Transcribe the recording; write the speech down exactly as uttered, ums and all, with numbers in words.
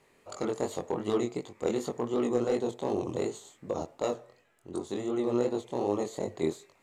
कर लेते हैं सपोर्ट जोड़ी की। तो पहली सपोर्ट जोड़ी बन रही है दोस्तों उन्नीस बहत्तर, दूसरी जोड़ी बन रही है दोस्तों उन्नीस सैंतीस।